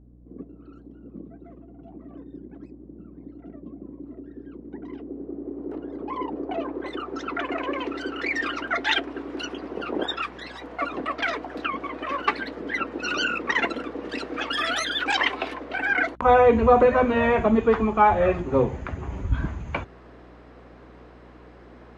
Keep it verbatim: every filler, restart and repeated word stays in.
Okay, nagbabay kami. Kami po yung kumakain. Go.